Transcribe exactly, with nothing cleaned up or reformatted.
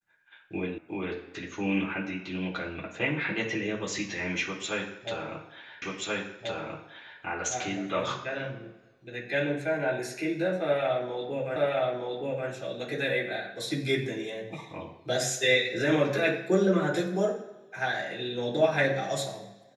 وال والتليفون وحد يدّي له مكالمة، فاهم؟ حاجات اللي هي بسيطة يعني مش website آه. مش website آه. على scale فاهمك، آه، ضخم. فعلًا بنتكلم فعلًا على الscale ده، فالموضوع فالموضوع إن شاء الله كده هيبقى بسيط جدًا يعني، آه. بس زي ما قُلت لك كل ما هتكبر ه الموضوع هيبقى أصعب.